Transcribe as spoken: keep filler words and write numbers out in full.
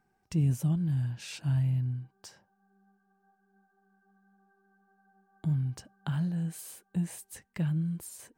Die Sonne scheint und alles ist ganz